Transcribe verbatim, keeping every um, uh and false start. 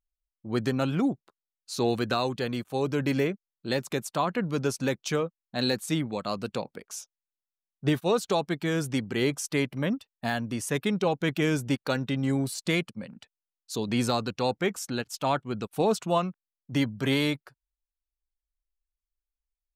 within a loop. So without any further delay, let's get started with this lecture and let's see what are the topics. The first topic is the break statement and the second topic is the continue statement. So these are the topics. Let's start with the first one, the break